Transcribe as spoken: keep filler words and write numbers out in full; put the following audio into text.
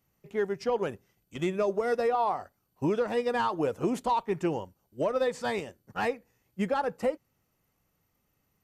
take care of your children, you need to know where they are, who they're hanging out with, who's talking to them, what are they saying, right? You got to take